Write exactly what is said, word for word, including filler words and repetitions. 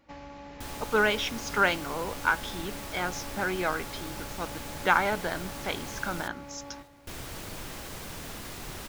Operation Strangle Akib air superiority before the Diadem phase commenced.